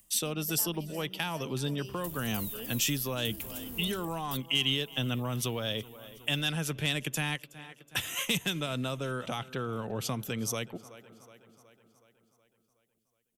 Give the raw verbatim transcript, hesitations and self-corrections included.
so does this little boy Cal that was in your program. And she's like, you're wrong, idiot, and then runs away. And then has a panic attack. And another doctor or something is like,